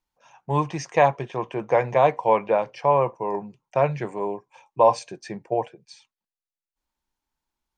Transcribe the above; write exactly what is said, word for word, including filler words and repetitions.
moved its capital to Gangaikonda, Cholapur, Thanjavur lost its importance.